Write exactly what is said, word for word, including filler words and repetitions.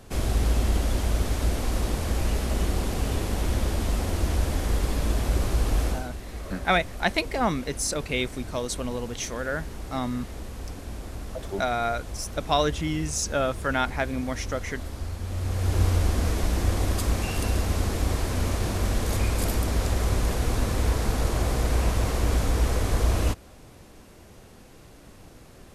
Anyway, I think um it's okay if we call this one a little bit shorter. Um, uh, apologies uh, for not having a more structured.